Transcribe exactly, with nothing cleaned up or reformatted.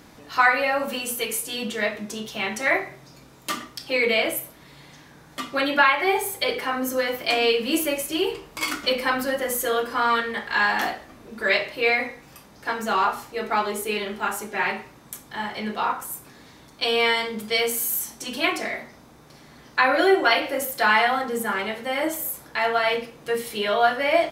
Hario V sixty Drip Decanter. Here it is. When you buy this, it comes with a V sixty. It comes with a silicone uh, grip here. Comes off. You'll probably see it in a plastic bag uh, in the box. And this decanter. I really like the style and design of this. I like the feel of it.